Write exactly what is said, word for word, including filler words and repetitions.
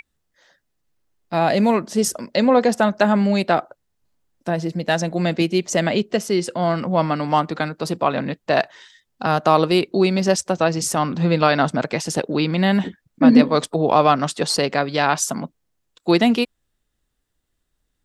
Uh, ei, mulla, siis, ei mulla oikeastaan ole tähän muita, tai siis mitään sen kummempia tipsejä. Mä itse siis olen huomannut, mä oon tykännyt tosi paljon nyt uh, talviuimisesta, tai siis se on hyvin lainausmerkeissä se uiminen. Mä en mm-hmm. tiedä, voiko puhua avannosta, jos se ei käy jäässä, mutta kuitenkin.